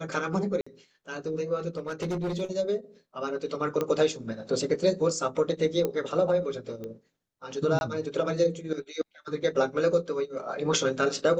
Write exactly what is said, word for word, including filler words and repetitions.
খারাপ মনে করে, তাহলে তুমি দেখবে হয়তো তোমার থেকে দূরে চলে যাবে, আবার হয়তো তোমার কোনো কথাই শুনবে না। তো সেক্ষেত্রে ওর সাপোর্টে থেকে ওকে ভালোভাবে বোঝাতে হবে। আর যতটা মানে যতটা মানে যদি আমাদেরকে ব্ল্যাকমেল করতে হয় ইমোশনাল, তাহলে সেটাও